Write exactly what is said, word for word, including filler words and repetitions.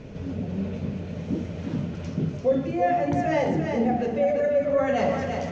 For Thea and Sven, we have the favorite cornet.